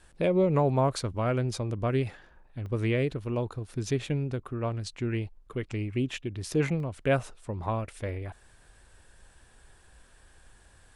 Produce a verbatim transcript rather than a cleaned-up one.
There were no marks of violence on the body, and with the aid of a local physician, the coroner's jury quickly reached a decision of death from heart failure.